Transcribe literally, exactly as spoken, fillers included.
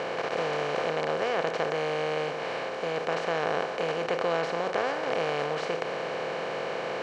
hemen gaude, arratsalde pasa egiteko asmotan, musik